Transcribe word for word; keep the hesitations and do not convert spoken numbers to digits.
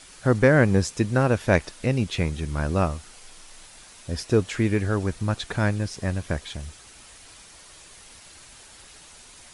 Her barrenness did not affect any change in my love. I still treated her with much kindness and affection.